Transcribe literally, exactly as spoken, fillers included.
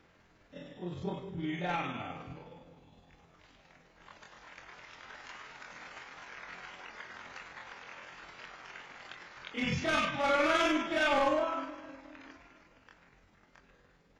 उसको पीड़ा मत हो। इसका परिणाम क्या हुआ?